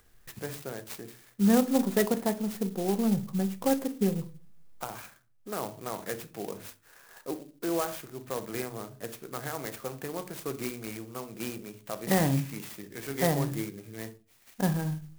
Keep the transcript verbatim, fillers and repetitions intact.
Bastante. Não, tu não consegue cortar aquela cebola. Como é que corta aquilo? Ah, não, não, é de boas. Eu, eu acho que o problema é, tipo, não, realmente, quando tem uma pessoa gamer e um não gamer, talvez É, seja difícil. Eu joguei com uma é. gamer, né? Aham.